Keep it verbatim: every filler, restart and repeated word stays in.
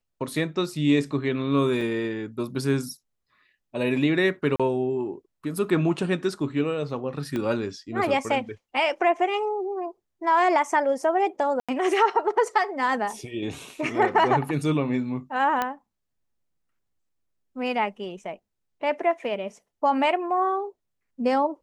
Por ciento sí escogieron lo de dos veces al aire libre, pero pienso que mucha gente escogió lo de las aguas residuales y me No, ya sé. sorprende. Eh, prefieren no, la salud sobre todo y no te va a pasar nada. Sí, la verdad pienso lo mismo. Ajá. Mira aquí dice, ¿qué prefieres? ¿Comer moho de un